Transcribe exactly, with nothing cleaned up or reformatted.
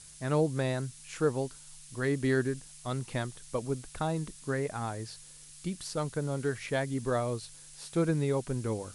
An old man, shriveled, gray-bearded, unkempt, but with kind gray eyes, deep sunken under shaggy brows, stood in the open door.